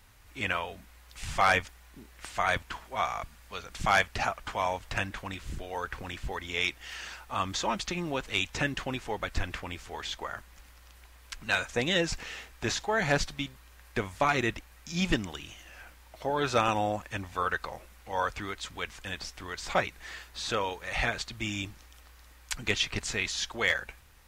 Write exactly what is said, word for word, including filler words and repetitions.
you know, five, five, uh, was it five twelve, ten twenty-four, twenty forty-eight. Um, so I'm sticking with a ten twenty-four by ten twenty-four square. Now the thing is, the square has to be divided evenly, horizontal and vertical, or through its width and its through its height. So it has to be, I guess you could say, squared.